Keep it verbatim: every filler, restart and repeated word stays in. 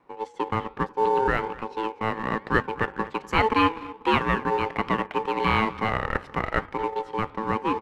ввести даже просто индивидуальные какие-то пробы парковки в центре. Первый аргумент, который предъявляют автолюбители, автовладельцы.